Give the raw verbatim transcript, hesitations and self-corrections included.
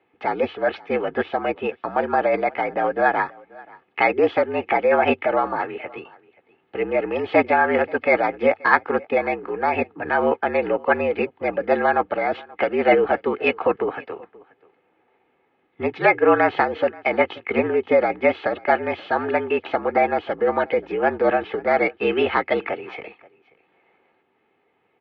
ચાલીસ વર્ષથી વધુ સમયથી અમલમાં રહેલા કાયદાઓ દ્વારા કાયદેસરની કાર્યવાહી કરવામાં આવી હતી. પ્રીમિયર મિલ્સે જણાવ્યું હતું કે રાજ્ય આ કૃત્યને ગુનાહિત બનાવવું અને લોકોની રીતને બદલવાનો પ્રયાસ કરી રહ્યું હતું એ ખોટું હતું. નીચલા ગૃહના સાંસદ એલેક્સ ગ્રીનવિચે રાજ્ય સરકારને સમલૈંગિક સમુદાયના સભ્યો માટે જીવન ધોરણ સુધારે એવી હાકલ કરી છે.